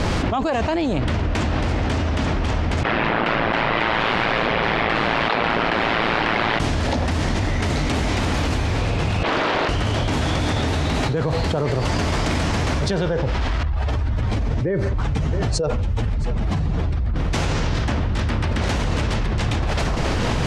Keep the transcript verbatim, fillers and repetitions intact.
वहाँ कोई रहता नहीं है। देखो चारों तरफ अच्छे से देखो। देव सर, सर।